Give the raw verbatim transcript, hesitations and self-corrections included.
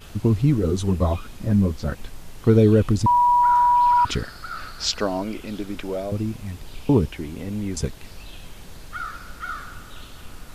Musical heroes were Bach and Mozart, for they represent nature, strong individuality, and poetry in music.